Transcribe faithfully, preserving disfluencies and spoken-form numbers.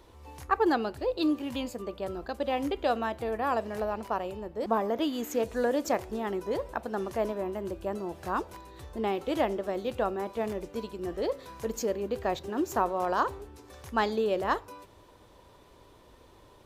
അപ്പോൾ നമുക്ക് ഇൻഗ്രീഡിയൻസ് എന്തൊക്കെയാണെന്ന് നോക്കാം. അപ്പോൾ രണ്ട് ടൊമാറ്റോയുടെ അളവിനുള്ളതാണ് പറയുന്നത്. വളരെ ഈസി ആയിട്ടുള്ളൊരു ചട്നിയാണിത്. അപ്പോൾ നമുക്കതിന് വേണ്ട എന്തൊക്കെയാണെന്ന് നോക്കാം. ഇതിനായിട്ട് രണ്ട് വലിയ ടൊമാറ്റോ ആണ് എടുത്തിരിക്കുന്നത്. ഒരു ചെറിയൊരു കഷ്ണം സവോള, മല്ലിയില,